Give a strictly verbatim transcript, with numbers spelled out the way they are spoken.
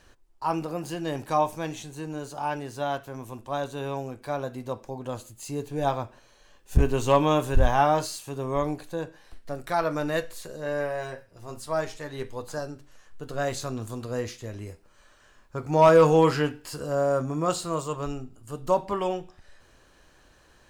anderen Sinne, im kaufmännischen Sinne ist angesagt, wenn man von Preiserhöhungen kann, die da prognostiziert wären für den Sommer, für den Herbst, für die Winter, dann kann man nicht äh, von zweistelligen Prozent beträgt, sondern von dreistelligen. Ich meine, äh, wir müssen uns auf eine Verdoppelung